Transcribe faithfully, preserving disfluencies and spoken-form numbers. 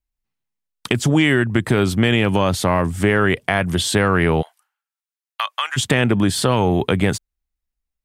It's weird because many of us are very adversarial, uh, understandably so, against